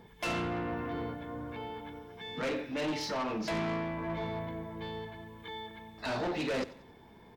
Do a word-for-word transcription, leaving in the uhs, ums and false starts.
write many songs. I hope you guys